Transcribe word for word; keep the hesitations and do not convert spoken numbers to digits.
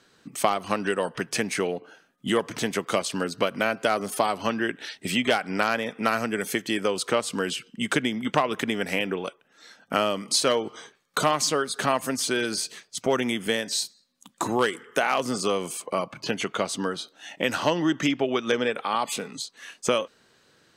five hundred or potential your potential customers, but nine thousand five hundred, if you got nine hundred fifty of those customers, you couldn't even, you probably couldn't even handle it. Um, so concerts, conferences, sporting events, great. Thousands of uh, potential customers and hungry people with limited options. So